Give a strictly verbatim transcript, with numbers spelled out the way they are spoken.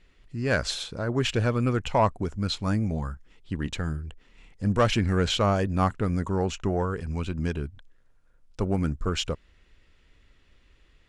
"Yes, I wish to have another talk with Miss Langmore," he returned, and brushing her aside, knocked on the girl's door and was admitted. The woman pursed up